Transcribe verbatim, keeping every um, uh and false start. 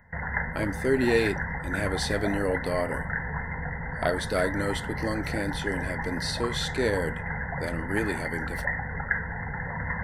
I'm thirty-eight and have a seven-year-old daughter. I was diagnosed with lung cancer and have been so scared that I'm really having difficulty.